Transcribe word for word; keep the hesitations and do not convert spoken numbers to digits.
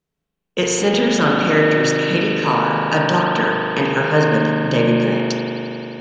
It centers on characters Katie Carr, a doctor, and her husband, David Grant.